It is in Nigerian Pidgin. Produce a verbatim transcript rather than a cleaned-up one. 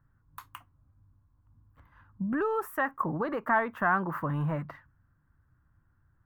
Blue circle wey dey carry triangle for im head.